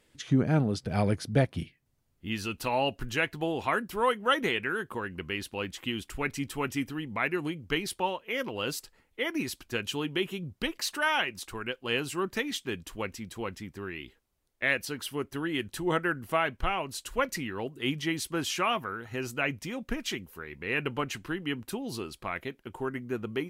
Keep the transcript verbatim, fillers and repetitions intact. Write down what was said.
H Q analyst Alex Beckey. He's a tall, projectable, hard-throwing right-hander, according to Baseball H Q's twenty twenty-three Minor League Baseball analyst, and he's potentially making big strides toward Atlanta's rotation in twenty twenty-three. At six foot three and two hundred five pounds, twenty-year-old A J Smith-Shawver has an ideal pitching frame and a bunch of premium tools in his pocket, according to the